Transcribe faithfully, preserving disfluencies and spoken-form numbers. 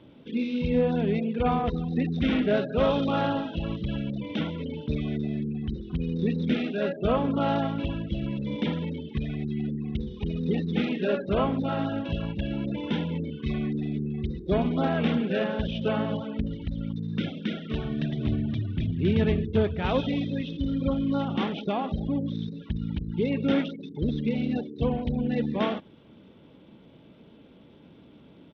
Hier im Gras sitzt wieder Sommer, sitzt wieder Sommer, sitzt wieder Sommer, Sommer in der Stadt. Hier in Türkau geh durch den Brunner am Staatsfuß, geh durch die Fußgängerzone fort.